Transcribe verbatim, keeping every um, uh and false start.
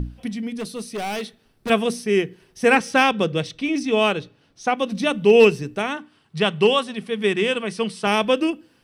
de mídias sociais para você. Será sábado, às quinze horas. Sábado, dia doze, tá? Dia doze de fevereiro, vai ser um sábado.